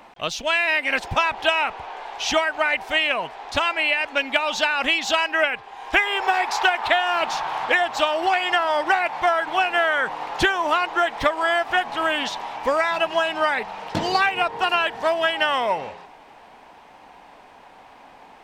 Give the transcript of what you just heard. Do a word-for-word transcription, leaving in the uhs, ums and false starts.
A swing, and it's popped up. Short right field. Tommy Edman goes out. He's under it. He makes the catch. It's a Waino Redbird winner. two hundred career victories for Adam Wainwright. Light up the night for Waino.